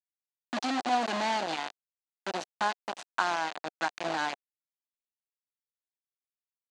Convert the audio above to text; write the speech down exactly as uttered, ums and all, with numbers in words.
He didn't know the man yet, but his perfect eye would recognize